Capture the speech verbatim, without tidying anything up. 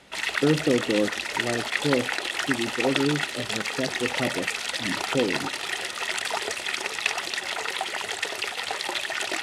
Ursodorf lies close to the borders of the Czech Republic and Poland.